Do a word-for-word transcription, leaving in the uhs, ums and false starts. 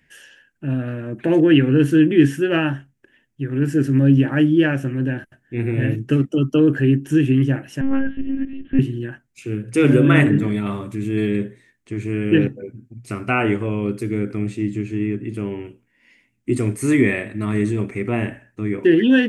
呃，包括有的是律师啦，有的是什么牙医啊什么的，嗯呃，哼，都都都可以咨询一下，相关咨询一下。是这个人脉很重要啊，就是就是对长大以后，这个东西就是一一种一种资源，然后也是一种陪伴，都有。对，因为